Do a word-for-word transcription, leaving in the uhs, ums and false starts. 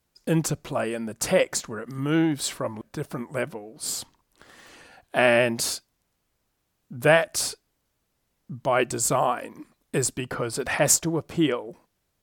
interplay in the text where it moves from different levels. And that, by design, is because it has to appeal